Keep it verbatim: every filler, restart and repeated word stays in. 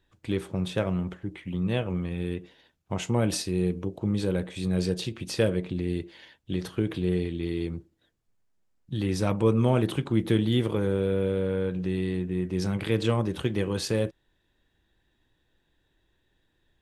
que les frontières non plus culinaires, mais franchement, elle s'est beaucoup mise à la cuisine asiatique. Puis tu sais, avec les, les trucs, les, les, les abonnements, les trucs où ils te livrent euh, des, des, des ingrédients, des trucs, des recettes.